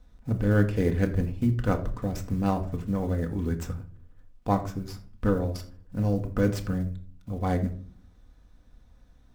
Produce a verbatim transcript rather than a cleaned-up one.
A barricade had been heaped up across the mouth of Novaya Ulitsa. Boxes, barrels, an old bed spring, a wagon.